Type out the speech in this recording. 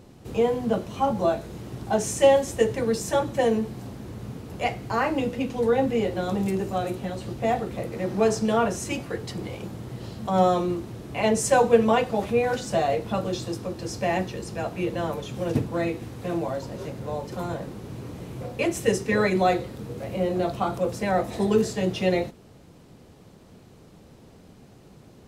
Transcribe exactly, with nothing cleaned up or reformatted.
in the public a sense that there was something. I knew people were in Vietnam and knew that body counts were fabricated. It was not a secret to me. Um, and so when Michael Hersey published his book Dispatches about Vietnam, which is one of the great memoirs, I think, of all time, it's this very, like in Apocalypse Now, hallucinogenic